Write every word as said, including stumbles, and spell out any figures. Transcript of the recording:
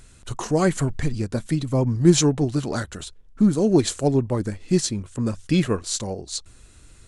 to cry for pity at the fate of our miserable little actress, who is always followed by the hissing from the theatre stalls.